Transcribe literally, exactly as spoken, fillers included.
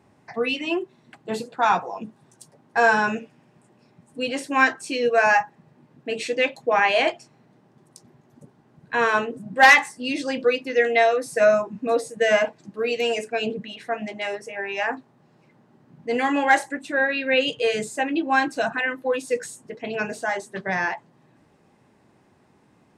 breathing, there's a problem. Um, we just want to uh, make sure they're quiet. Um, rats usually breathe through their nose, so most of the breathing is going to be from the nose area. The normal respiratory rate is seventy-one to one hundred forty-six, depending on the size of the rat.